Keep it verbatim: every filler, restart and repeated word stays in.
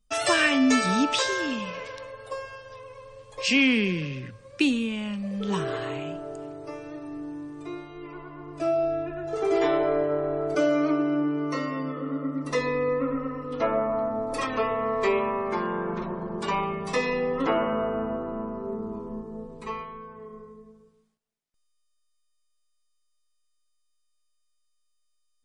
翻一片日边来。